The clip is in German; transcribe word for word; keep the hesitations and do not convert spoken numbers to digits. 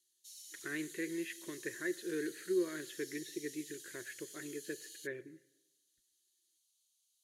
Rein technisch konnte Heizöl früher als vergünstiger Dieselkraftstoff eingesetzt werden.